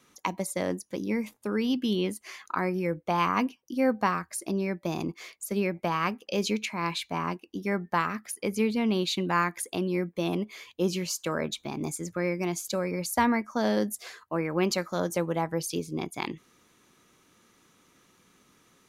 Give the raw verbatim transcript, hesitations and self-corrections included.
episodes, but your three B's are your bag, your box, and your bin. So your bag is your trash bag, your box is your donation box, and your bin is your storage bin. This is where you're going to store your summer clothes or your winter clothes or whatever season it's in.